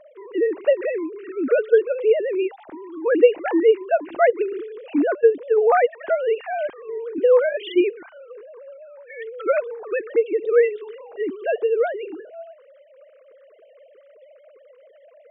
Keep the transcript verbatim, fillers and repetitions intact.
Because of the enemies, when they they stop fighting, nothing to white curly hair, no her sheep. Rough, whipping his waist, and started running.